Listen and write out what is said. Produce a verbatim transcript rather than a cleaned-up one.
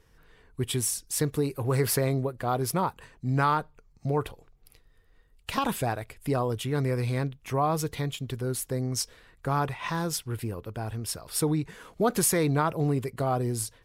which is simply a way of saying what God is not, not mortal. Cataphatic theology, on the other hand, draws attention to those things God has revealed about himself. So we want to say not only that God is